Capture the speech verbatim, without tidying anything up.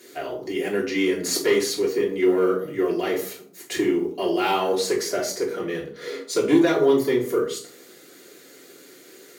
well, the energy and space within your your life to allow success to come in. So do that one thing first.